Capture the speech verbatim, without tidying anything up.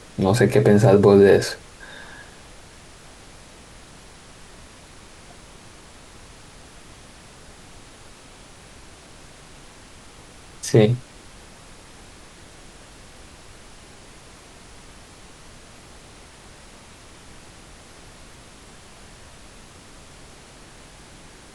No sé qué pensás vos de eso. Sí,